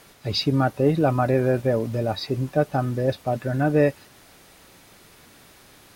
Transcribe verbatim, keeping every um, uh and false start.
Així mateix, la Mare de Déu de la Cinta també és patrona de